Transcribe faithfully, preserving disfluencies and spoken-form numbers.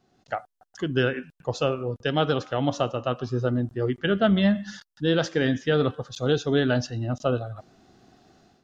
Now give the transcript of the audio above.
de cosas o temas de los que vamos a tratar precisamente hoy, pero también de las creencias de los profesores sobre la enseñanza de la gramática.